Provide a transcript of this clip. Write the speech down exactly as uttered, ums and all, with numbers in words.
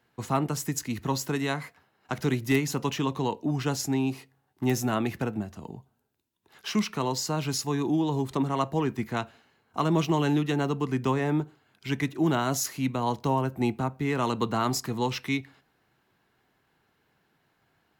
vo fantastických prostrediach a ktorých dej sa točil okolo úžasných, neznámych predmetov. Šuškalo sa, že svoju úlohu v tom hrala politika, ale možno len ľudia nadobudli dojem, že keď u nás chýbal toaletný papier alebo dámske vložky,